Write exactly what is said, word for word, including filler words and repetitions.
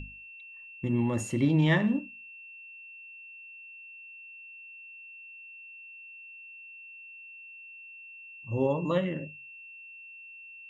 من الممثلين يعني. هو والله